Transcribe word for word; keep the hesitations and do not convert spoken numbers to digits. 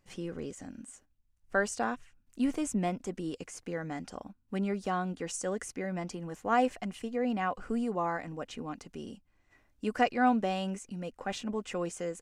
few reasons. First off, youth is meant to be experimental. When you're young, you're still experimenting with life and figuring out who you are and what you want to be. You cut your own bangs, you make questionable choices,